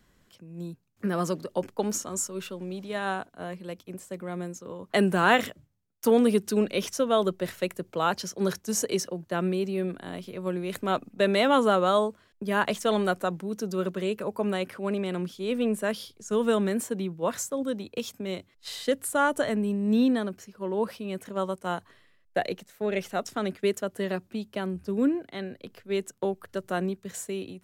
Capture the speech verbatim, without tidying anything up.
niet. En dat was ook de opkomst van social media, uh, gelijk Instagram en zo. En daar toonde je toen echt zo wel de perfecte plaatjes. Ondertussen is ook dat medium uh, geëvolueerd. Maar bij mij was dat wel, ja, echt wel om dat taboe te doorbreken. Ook omdat ik gewoon in mijn omgeving zag zoveel mensen die worstelden, die echt met shit zaten en die niet naar een psycholoog gingen. Terwijl dat, dat, dat ik het voorrecht had van, ik weet wat therapie kan doen. En ik weet ook dat dat niet per se iets